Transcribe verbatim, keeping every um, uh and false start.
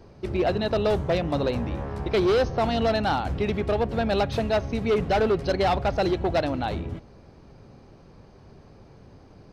TDP అధినేతల్లో భయం మొదలైంది. ఇక ఏ సమయంలోనైనా టీడీపీ ప్రభుత్వమే లక్ష్యంగా సిబిఐ దాడులు జరిగే అవకాశాలు ఎక్కువగానే ఉన్నాయి.